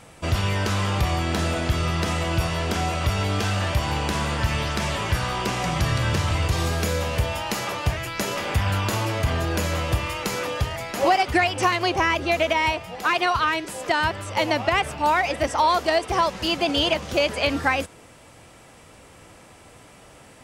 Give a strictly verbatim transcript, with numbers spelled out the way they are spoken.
Great time we've had here today. I know I'm stuffed, and the best part is this all goes to help feed the need of kids in crisis.